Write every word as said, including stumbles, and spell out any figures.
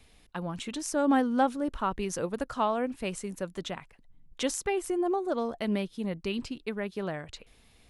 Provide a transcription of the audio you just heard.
I want you to sew my lovely poppies over the collar and facings of the jacket, just spacing them a little and making a dainty irregularity.